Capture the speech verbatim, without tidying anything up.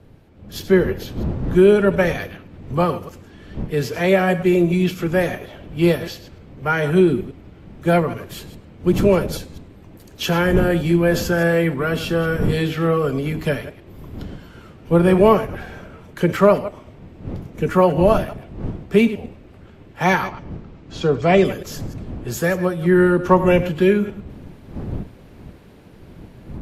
Spirits, good or bad? Both. Is A I being used for that? Yes. By who? Governments. Which ones? China, U S A, Russia, Israel, and the U K. What do they want? Control. Control what? People. How? Surveillance. Is that what you're programmed to do?